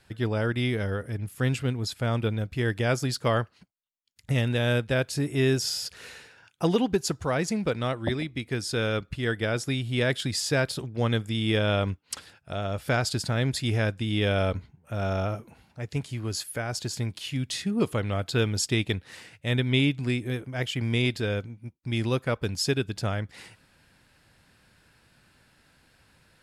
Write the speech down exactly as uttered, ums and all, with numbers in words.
irregularity or infringement was found on uh, Pierre Gasly's car. And uh, that is a little bit surprising, but not really, because uh, Pierre Gasly, he actually set one of the um, uh, fastest times. He had the... Uh, uh, I think he was fastest in Q two, if I'm not uh, mistaken. And it made it actually made uh, me look up and sit at the time.